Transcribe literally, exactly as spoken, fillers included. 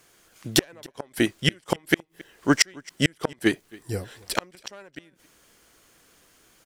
get another comfy, use comfy, retreat, use comfy. Yeah. I'm just trying to be